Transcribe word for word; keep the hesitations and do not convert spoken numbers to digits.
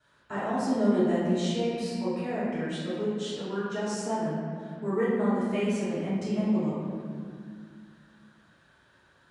I also noted that these shapes or characters, of which there were just seven, were written on the face of an empty envelope.